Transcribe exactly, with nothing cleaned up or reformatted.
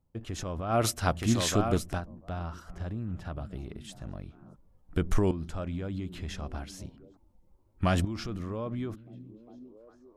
کشاورز تبدیل شد به بدبخت‌ترین طبقه اجتماعی، به پرولتاریای کشاورزی. مجبور شد راه بیفته